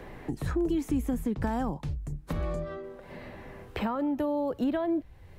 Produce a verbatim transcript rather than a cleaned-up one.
숨길 수 있었을까요? 변도 이런